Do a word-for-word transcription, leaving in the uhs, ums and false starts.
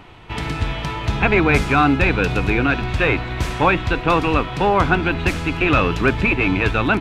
Heavyweight John Davis of the United States hoists a total of four hundred sixty kilos, repeating his Olympic